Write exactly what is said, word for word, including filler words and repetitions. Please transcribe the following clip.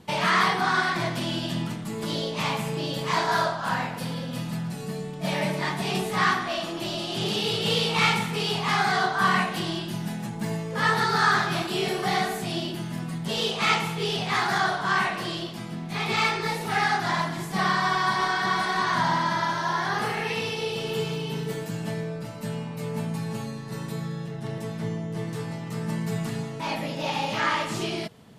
I wanna be E X P L O R E. There is nothing stopping me, E X P L O R E. Come along and you will see, E X P L O R E, an endless world of discovery. Every day I choose